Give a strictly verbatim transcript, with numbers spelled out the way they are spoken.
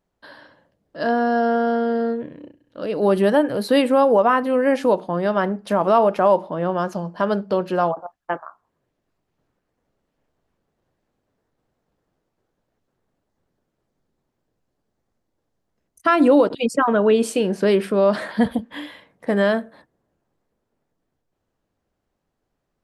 嗯，我我觉得，所以说我爸就认识我朋友嘛，你找不到我找我朋友嘛，总他们都知道我在干嘛。他有我对象的微信，所以说可能